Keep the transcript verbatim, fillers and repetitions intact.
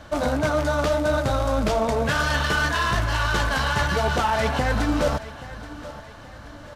No, no, no, no, no, no. Nobody can do it.